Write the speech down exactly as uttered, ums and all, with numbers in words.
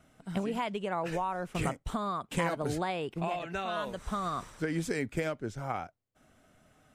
And we had to get our water from camp, a pump out of the lake. We oh, had to no. prime the pump. So you're saying camp is hot?